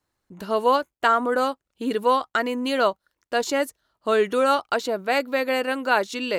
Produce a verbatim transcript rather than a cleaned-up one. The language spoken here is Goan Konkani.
धवो, तांबडो, हिरवो आनी निळो तशेंच हळडुळो अशे वेगवेगळे रंग आशिल्ले.